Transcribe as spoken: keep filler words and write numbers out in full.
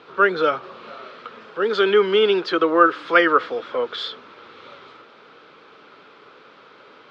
brings a brings a new meaning to the word flavorful, folks.